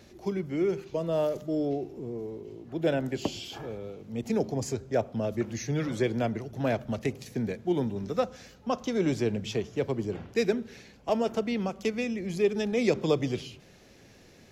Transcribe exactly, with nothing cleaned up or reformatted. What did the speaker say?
Kulübü bana bu bu dönem bir metin okuması yapma, bir düşünür üzerinden bir okuma yapma teklifinde bulunduğunda da Machiavelli üzerine bir şey yapabilirim dedim. Ama tabii Machiavelli üzerine ne yapılabilir?